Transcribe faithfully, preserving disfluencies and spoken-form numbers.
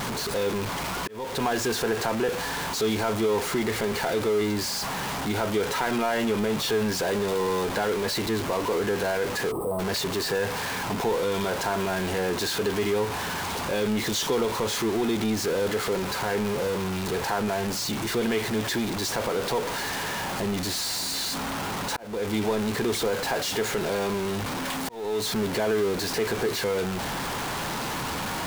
Um, they've optimized this for the tablet, so you have your three different categories. You have your timeline, your mentions, and your direct messages, but I've got rid of direct uh, messages here and put um, a timeline here just for the video. Um, you can scroll across through all of these uh, different time um, your timelines. You, if you want to make a new tweet, you just tap at the top and you just type whatever you want. You could also attach different um, photos from the gallery, or just take a picture and